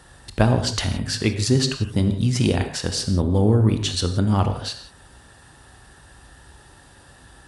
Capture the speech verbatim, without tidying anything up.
Ballast tanks exist within easy access in the lower reaches of the Nautilus.